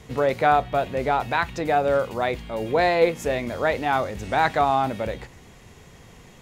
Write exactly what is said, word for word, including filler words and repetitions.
break up, but they got back together right away, saying that right now it's back on, but it